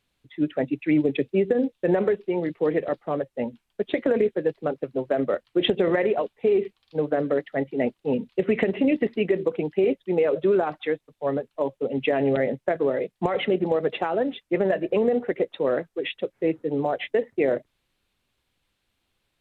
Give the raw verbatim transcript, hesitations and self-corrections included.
twenty-two twenty-three winter season, the numbers being reported are promising, particularly for this month of November, which has already outpaced November twenty nineteen. If we continue to see good booking pace, we may outdo last year's performance also in January and February. March may be more of a challenge, given that the England Cricket Tour, which took place in March this year,